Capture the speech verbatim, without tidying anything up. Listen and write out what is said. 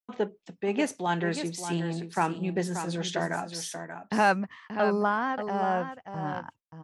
the, the biggest blunders biggest you've blunders seen you've from seen new businesses from or, new startups? businesses or startups? Um, a lot, a lot of, uh, uh,